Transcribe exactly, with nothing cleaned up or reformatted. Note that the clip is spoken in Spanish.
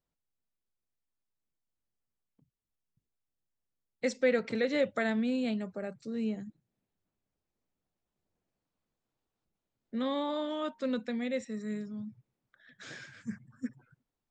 Espero que lo lleve para mi día y no para tu día. No, tú no te mereces eso.